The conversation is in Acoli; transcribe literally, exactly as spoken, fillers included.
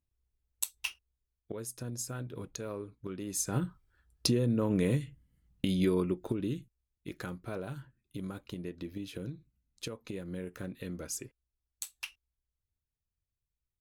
Western Sand Hotel Buliisa tye nonge i yo Lukuli i Kampala i Makinde Division cok ki American Embassy.